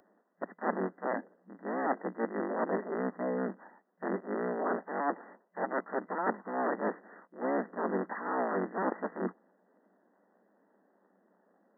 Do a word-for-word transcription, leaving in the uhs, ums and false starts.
It's better to dare to give you more than anything than anyone else ever could. God's glory, His wisdom and power and justice and